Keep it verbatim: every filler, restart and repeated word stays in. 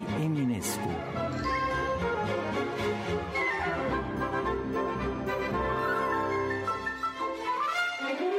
Eminescu.